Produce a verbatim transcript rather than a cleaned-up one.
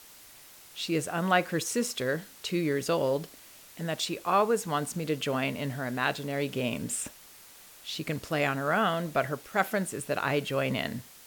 She is unlike her sister, two years old, in that she always wants me to join in her imaginary games. She can play on her own, but her preference is that I join in.